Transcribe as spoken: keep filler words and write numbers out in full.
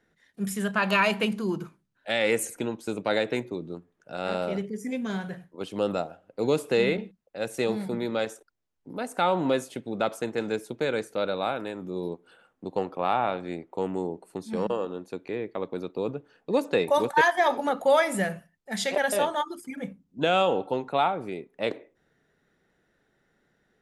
Não precisa pagar e tem tudo. É, esses que não precisa pagar e tem tudo. Ok, Ah, depois você me manda. vou te mandar. Eu gostei. Hum, É assim, é um filme hum. mais, mais calmo, mas tipo, dá pra você entender super a história lá, né? Do, do conclave, como que funciona, Hum. não sei o quê, aquela coisa toda. Eu gostei, gostei. Conclave é alguma coisa? Achei que era só o É, nome do filme. não, o conclave é